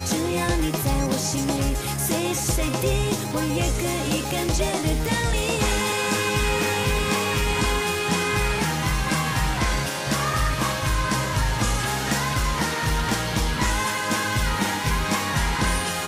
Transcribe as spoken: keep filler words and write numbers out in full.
只要你在我心里，随时随地，我也可以感觉得到你。